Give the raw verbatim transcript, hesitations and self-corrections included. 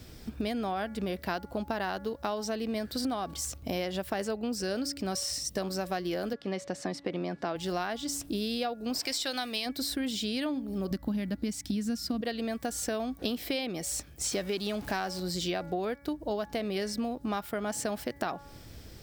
menor de mercado comparado aos alimentos nobres. É, já faz alguns anos que nós estamos avaliando aqui na Estação Experimental de Lages e alguns questionamentos surgiram no decorrer da pesquisa sobre alimentação em fêmeas, se haveriam casos de aborto ou até mesmo má formação fetal.